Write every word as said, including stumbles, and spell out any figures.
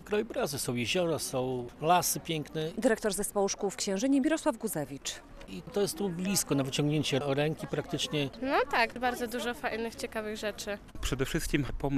Krajobrazy, są jeziora, są lasy piękne. Dyrektor zespołu szkół w Księżynie Mirosław Guzewicz. I to jest tu blisko, na wyciągnięcie ręki praktycznie. No tak, bardzo dużo fajnych, ciekawych rzeczy. Przede wszystkim pomoc